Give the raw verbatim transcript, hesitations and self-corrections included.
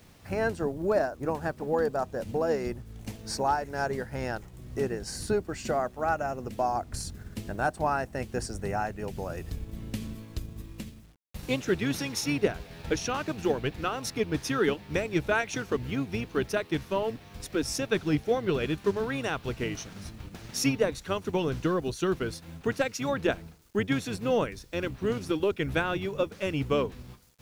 Hands are wet, you don't have to worry about that blade sliding out of your hand. It is super sharp right out of the box, and that's why I think this is the ideal blade. Introducing SeaDek, a shock-absorbent, non-skid material manufactured from U V-protected foam specifically formulated for marine applications. SeaDek's comfortable and durable surface protects your deck, reduces noise, and improves the look and value of any boat.